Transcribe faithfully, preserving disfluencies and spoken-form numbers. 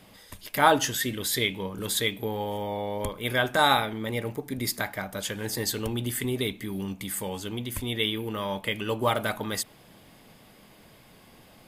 Il calcio sì, lo seguo, lo seguo in realtà in maniera un po' più distaccata, cioè nel senso non mi definirei più un tifoso, mi definirei uno che lo guarda come